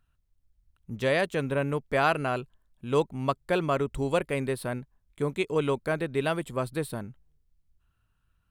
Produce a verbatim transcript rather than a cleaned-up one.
ਜਯਾ ਚੰਦਰਨ ਨੂੰ ਪਿਆਰ ਨਾਲ ਲੋਕ ਮੱਕਲ ਮਾਰੂਥੂਵਰ ਕਹਿੰਦੇ ਸਨ ਕਿਉਂਕਿ ਉਹ ਲੋਕਾਂ ਦੇ ਦਿਲਾਂ ਵਿੱਚ ਵਸਦੇ ਸਨ।